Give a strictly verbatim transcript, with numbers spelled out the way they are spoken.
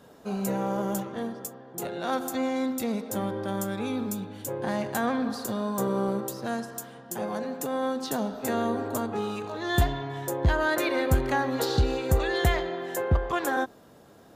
Your loving they totally me. I am so obsessed. I want to chop your kwabi ule. Nobody never can wish you ule. Open up.